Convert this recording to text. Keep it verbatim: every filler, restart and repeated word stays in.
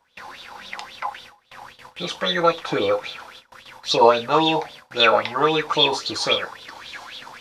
Just bring it up to it, so I know that I'm really close to center.